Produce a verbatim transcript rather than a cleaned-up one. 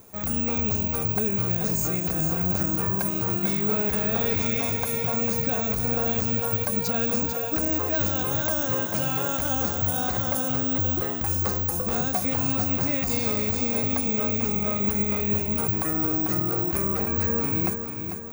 Penghasilanmu diwarai bukan jalur pegatan bagian menjadi